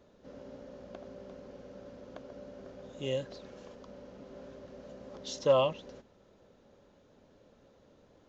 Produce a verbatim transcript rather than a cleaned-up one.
Yes. Start.